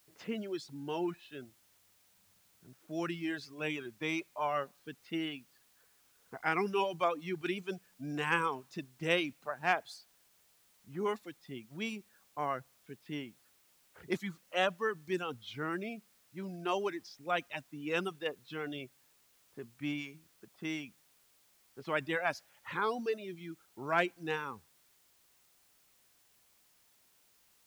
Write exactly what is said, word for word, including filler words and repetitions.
continuous motion. And forty years later, they are fatigued. I don't know about you, but even now, today, perhaps you're fatigued. We are fatigued. If you've ever been on a journey, you know what it's like at the end of that journey to be fatigued. And so I dare ask, how many of you right now